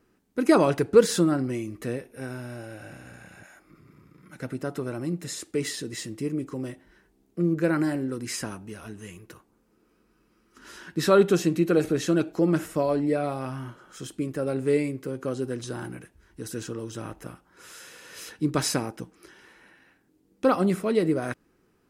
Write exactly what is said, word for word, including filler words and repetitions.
Perché a volte personalmente eh, è capitato veramente spesso di sentirmi come un granello di sabbia al vento. Di solito ho sentito l'espressione come foglia sospinta dal vento e cose del genere. Io stesso l'ho usata in passato. Però ogni foglia è diversa.